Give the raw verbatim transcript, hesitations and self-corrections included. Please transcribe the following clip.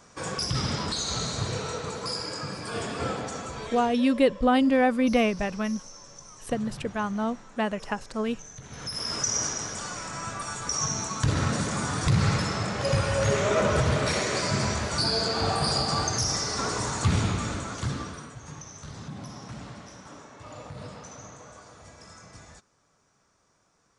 Why, you get blinder every day, Bedwin, said Mister Brownlow, rather testily.